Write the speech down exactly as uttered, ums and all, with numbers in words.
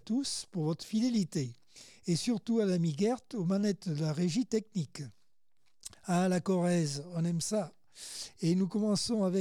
tous pour votre fidélité. Et surtout à l'ami Gert aux manettes de la régie technique. Ah, la Corrèze, on aime ça. Et nous commençons avec